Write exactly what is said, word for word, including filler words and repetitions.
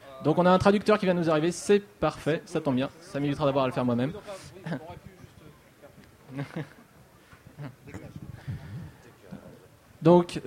Donc on a un traducteur qui vient de nous arriver, c'est parfait, ça tombe bien, ça m'évitera d'avoir à le faire moi-même. Donc